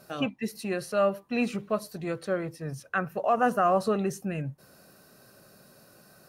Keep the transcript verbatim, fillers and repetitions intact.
oh. keep this to yourself. Please report to the authorities. And for others that are also listening,